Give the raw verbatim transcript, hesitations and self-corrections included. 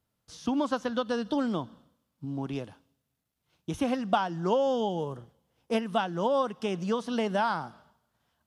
sumo sacerdote de turno muriera. Y ese es el valor, el valor que Dios le da